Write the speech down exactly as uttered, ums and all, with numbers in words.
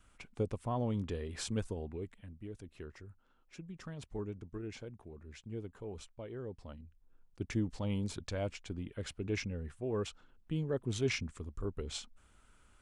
that the following day Smith Oldwick and Bertha Kircher should be transported to British headquarters near the coast by aeroplane, the two planes attached to the expeditionary force being requisitioned for the purpose.